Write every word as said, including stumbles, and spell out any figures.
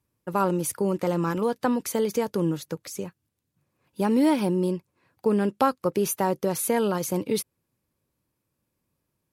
valmis kuuntelemaan luottamuksellisia tunnustuksia. Ja myöhemmin, kun on pakko pistäytyä sellaisen ystävän